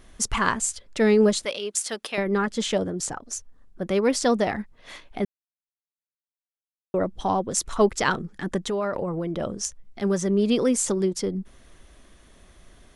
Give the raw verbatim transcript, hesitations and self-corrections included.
passed during which the apes took care not to show themselves, but they were still there, and a paw was poked out at the door or windows, and was immediately saluted